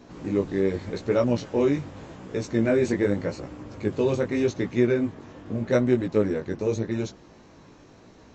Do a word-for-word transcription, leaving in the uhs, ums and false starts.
Y lo que esperamos hoy es que nadie se quede en casa, que todos aquellos que quieren un cambio en Vitoria, que todos aquellos